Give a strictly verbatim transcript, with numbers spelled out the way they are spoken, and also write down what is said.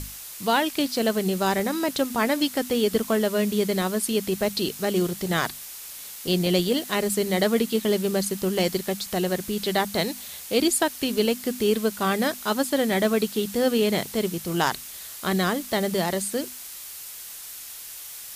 வாழ்க்கை செலவு நிவாரணம் மற்றும் பணவீக்கத்தை எதிர்கொள்ள வேண்டியதன் அவசியத்தை பற்றி வலியுறுத்தினார். இந்நிலையில் அரசின் நடவடிக்கைகளை விமர்சித்துள்ள எதிர்க்கட்சித் தலைவர் பீட்டர் டட்டன் எரிசக்தி விலைக்கு தீர்வு காண அவசர நடவடிக்கை தேவை என தெரிவித்துள்ளார். ஆனால் தனது அரசு